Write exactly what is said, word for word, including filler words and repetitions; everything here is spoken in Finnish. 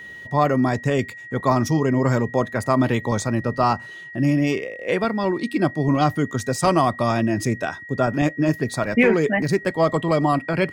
Pardon My Take, joka on suurin urheilupodcast Amerikoissa, niin, tota, niin, niin ei varmaan ollut ikinä puhunut F yksi sanaakaan ennen sitä, kun tämä Netflix-sarja tuli. Ja sitten kun alkoi tulemaan Red